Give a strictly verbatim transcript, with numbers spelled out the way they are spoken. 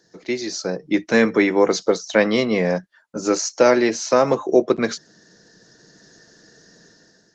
кризиса и темпы его распространения застали самых опытных